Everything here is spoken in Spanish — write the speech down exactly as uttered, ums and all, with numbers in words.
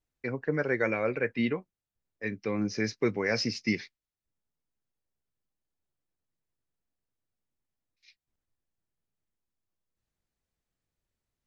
consejo que me regalaba el retiro, entonces pues voy a asistir.